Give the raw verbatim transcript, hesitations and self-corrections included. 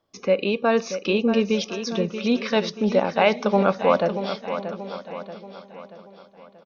ist der E-Balls Gegengewicht zu den Fliehkräften der Erweiterung erforderlich.